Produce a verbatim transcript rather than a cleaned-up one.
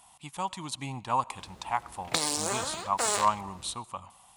He felt he was being delicate and tactful in this about the drawing room sofa.